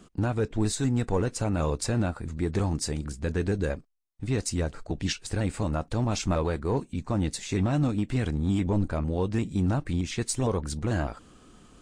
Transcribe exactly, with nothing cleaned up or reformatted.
Nawet łysy nie poleca na ocenach w Biedronce iks de de de de. Wiedz jak kupisz strajfona to masz małego i koniec siemano i piernij bąka młody i napij się Clorox Bleach.